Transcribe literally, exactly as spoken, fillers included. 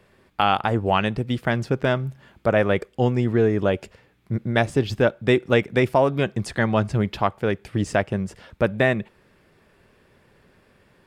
uh, I wanted to be friends with them, but I like only really like messaged the they like they followed me on Instagram once and we talked for like three seconds, but then